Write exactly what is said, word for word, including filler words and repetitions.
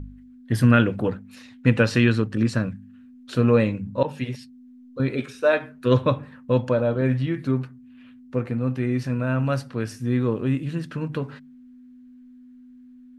Es una locura. Mientras ellos lo utilizan solo en Office, o- exacto, o para ver YouTube, porque no utilizan nada más, pues digo, oye, yo les pregunto,